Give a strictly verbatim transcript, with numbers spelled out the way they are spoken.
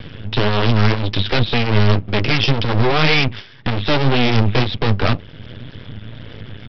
to, you know, I was discussing a vacation to Hawaii, and suddenly in Facebook, uh,